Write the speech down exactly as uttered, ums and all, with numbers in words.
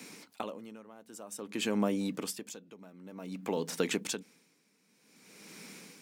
Ale oni normálně ty zásilky, že mají prostě před domem, nemají plot, takže před